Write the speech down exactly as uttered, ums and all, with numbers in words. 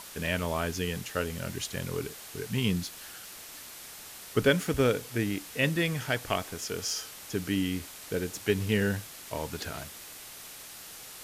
and analyzing it and trying to understand what it, what it means. But then for the, the ending hypothesis to be that it's been here all the time.